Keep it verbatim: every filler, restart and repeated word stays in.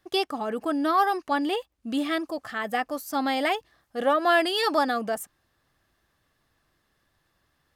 केकहरूको नरमपनले बिहानको खाजाको समयलाई रमणीय बनाउँदछ।